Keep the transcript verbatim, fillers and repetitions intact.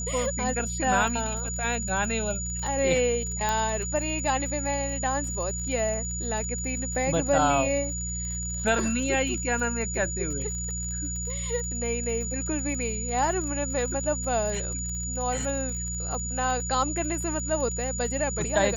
को सिंगर्स के नाम ही नहीं अच्छा पता है, गाने वाले अरे ये यार, पर ये गाने पे मैंने डांस बहुत किया है, लाके तीन पैग बताओ, बल्लिए। शर्म नहीं आई क्या नाम है कहते हुए? नहीं नहीं बिल्कुल भी नहीं यार, मेरे मेरे- मतलब नॉर्मल अपना काम करने से मतलब होता है, बज रहा है बढ़िया उसका एक